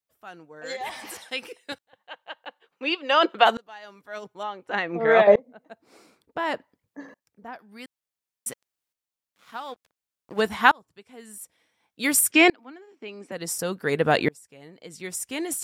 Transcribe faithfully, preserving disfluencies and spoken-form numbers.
fun word. Yeah. It's like we've known about the biome for a long time, girl. Right. But that really helps with health because your skin, one of the things that is so great about your skin is your skin is